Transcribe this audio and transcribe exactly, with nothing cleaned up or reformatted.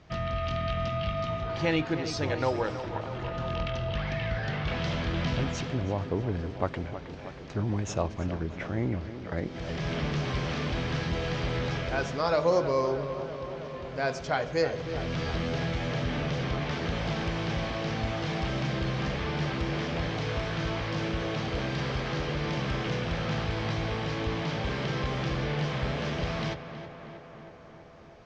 Kenny couldn't sing a note worth of it. I'm just gonna walk over there, fucking throw myself under a train, right? That's not a hobo, that's Chai Pig.